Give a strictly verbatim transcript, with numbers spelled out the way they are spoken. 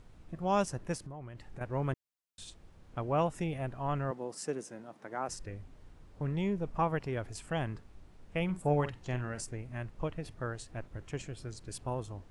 It was at this moment that Romanos, a wealthy and honorable citizen of Tagaste, who knew the poverty of his friend, came forward generously and put his purse at Patricius's disposal.